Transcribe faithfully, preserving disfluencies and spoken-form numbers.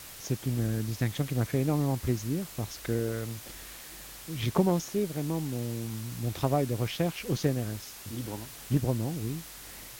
c'est une distinction qui m'a fait énormément plaisir parce que j'ai commencé vraiment mon, mon travail de recherche au C N R S. Librement. Librement, oui.